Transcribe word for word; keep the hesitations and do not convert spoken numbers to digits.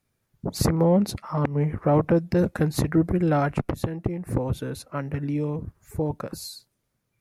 Simon's army routed the considerably large Byzantine forces under Leo Phocas.